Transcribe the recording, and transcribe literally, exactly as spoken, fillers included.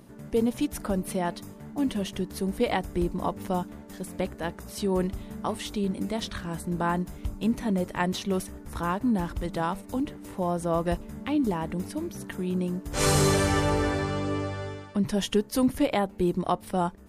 Benefizkonzert, Unterstützung für Erdbebenopfer, Respektaktion, Aufstehen in der Straßenbahn, Internetanschluss, Fragen nach Bedarf und Vorsorge, Einladung zum Screening. Unterstützung für Erdbebenopfer.